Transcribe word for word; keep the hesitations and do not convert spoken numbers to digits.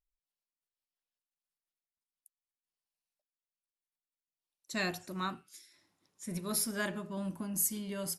Certo, ma se ti posso dare proprio un consiglio